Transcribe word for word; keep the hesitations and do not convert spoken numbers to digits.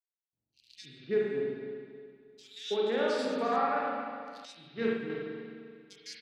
Jesus. Olhando para Jesus.